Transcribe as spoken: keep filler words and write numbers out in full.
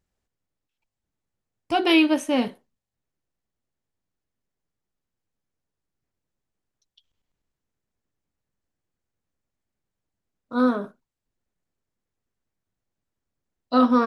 Tô bem, e você? Ah, aham.